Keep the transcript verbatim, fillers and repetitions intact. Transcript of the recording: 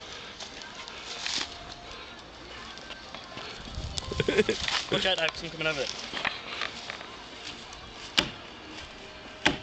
Watch out, Axon coming over there.